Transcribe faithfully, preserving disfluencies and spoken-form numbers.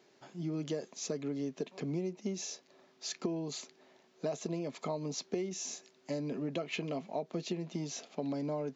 You will get segregated communities, schools, lessening of common space, and reduction of opportunities for minorities.